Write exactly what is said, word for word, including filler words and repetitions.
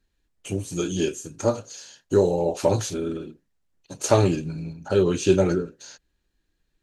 竹子的叶子，它有防止苍蝇，还有一些那个